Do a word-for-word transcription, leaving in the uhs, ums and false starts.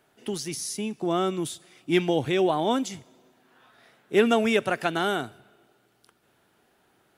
duzentos e cinco anos e morreu aonde? Ele não ia para Canaã?